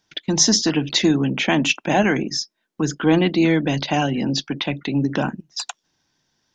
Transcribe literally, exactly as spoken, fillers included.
It consisted of two entrenched batteries with grenadier battalions protecting the guns.